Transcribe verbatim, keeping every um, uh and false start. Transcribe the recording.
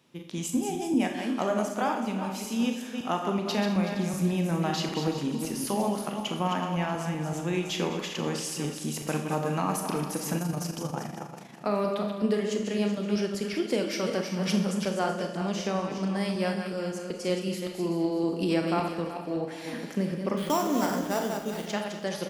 Якісь ні, ні, ні. Але насправді ми всі а, помічаємо якісь зміни в нашій поведінці. Сон, харчування, зміна звичок, щось, якісь перепади настрою, це все на нас впливає. Тут, до речі, приємно дуже це чути, якщо так можна сказати, тому що мене як спеціалістку і як авторку книги про сон зараз дуже часто теж